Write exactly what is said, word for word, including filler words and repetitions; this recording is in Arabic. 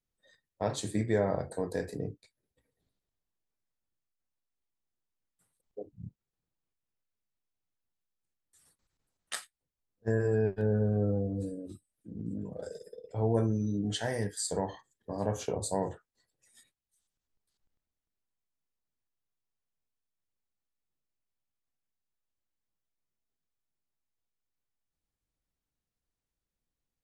ما عادش فيه بيع اكونتات هناك. آه، هو ال- مش عارف الصراحة، ما اعرفش الاسعار.